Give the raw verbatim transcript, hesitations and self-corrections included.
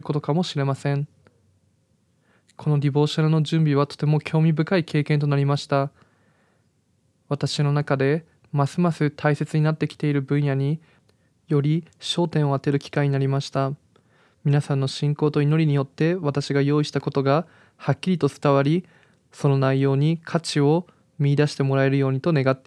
ことかもしれません。このディボーショナルの準備はとても興味深い経験となりました。私の中でますます大切になってきている分野により焦点を当てる機会になりました。皆さんの信仰と祈りによって私が用意したことがはっきりと伝わり、その内容に価値を見出してもらえるようにと願って